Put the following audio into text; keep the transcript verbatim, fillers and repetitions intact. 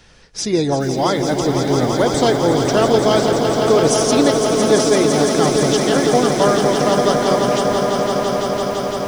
C A R E Y, and that's what you do on the website or the travel advisor. Go to scenic u s a dot com slash Gary or environmental travel dot com.